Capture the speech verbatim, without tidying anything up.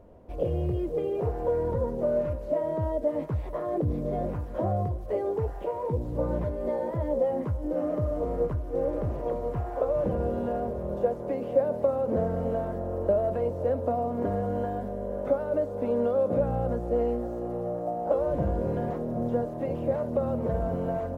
Just be careful, nah, nah.